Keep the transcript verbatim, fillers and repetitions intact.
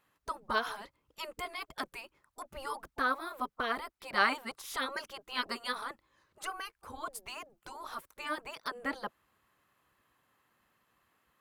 ਤੋਂ ਬਾਹਰ ਇੰਟਰਨੈੱਟ ਅਤੇ ਉਪਯੋਗਤਾਵਾਂ ਵਪਾਰਕ ਕਿਰਾਏ ਵਿੱਚ ਸ਼ਾਮਲ ਕੀਤੀਆਂ ਗਈਆਂ ਹਨ ਜੋ ਮੈਂ ਖੋਜ ਦੇ ਦੋ ਹਫ਼ਤਿਆਂ ਦੇ ਅੰਦਰ ਲੱਭੀਆਂ।